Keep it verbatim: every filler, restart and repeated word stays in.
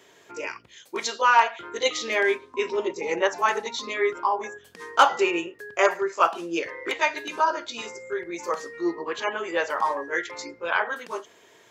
down, which is why the dictionary is limited, and that's why the dictionary is always updating every fucking year. In fact, if you bother to use the free resource of Google, which I know you guys are all allergic to, but I really want you